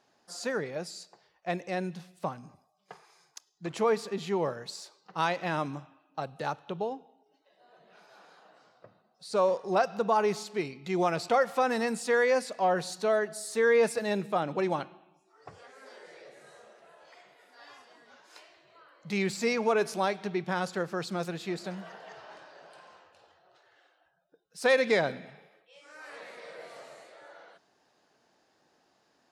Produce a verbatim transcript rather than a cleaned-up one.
serious and end fun. The choice is yours. I am adaptable. So let the body speak. Do you want to start fun and end serious, or start serious and end fun? What do you want? Do you see what it's like to be pastor of First Methodist Houston? Say it again.